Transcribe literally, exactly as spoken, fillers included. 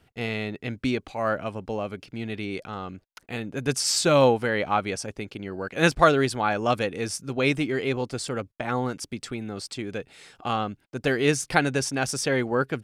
and and be a part of a beloved community. Um, and that's so very obvious, I think, in your work. And that's part of the reason why I love it, is the way that you're able to sort of balance between those two, that um, that there is kind of this necessary work of